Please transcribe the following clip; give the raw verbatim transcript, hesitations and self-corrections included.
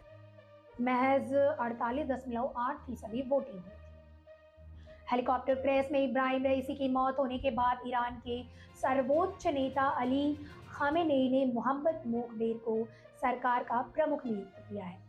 महज अड़तालीस दशमलव आठ फीसदी वोटिंग हुई थी। हेलीकॉप्टर क्रैश में इब्राहिम रईसी की मौत होने के बाद ईरान के सर्वोच्च नेता अली खामेनेई ने मोहम्मद मोकबेर को सरकार का प्रमुख नियुक्त किया है।